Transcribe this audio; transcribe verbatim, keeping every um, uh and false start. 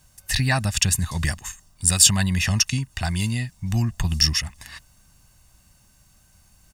Triada wczesnych objawów. Zatrzymanie miesiączki, plamienie, ból podbrzusza.